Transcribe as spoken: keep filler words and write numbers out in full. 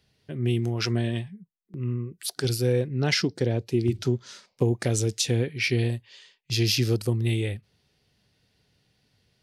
my môžeme skrze našu kreativitu poukázať, že, že život vo mne je.